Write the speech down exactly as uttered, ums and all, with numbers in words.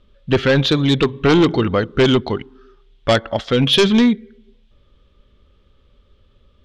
defensively तो बिल्कुल भाई बिल्कुल, बट ऑफेंसिवली